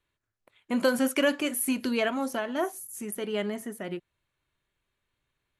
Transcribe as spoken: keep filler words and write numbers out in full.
Entonces creo que si tuviéramos alas, sí sería necesario.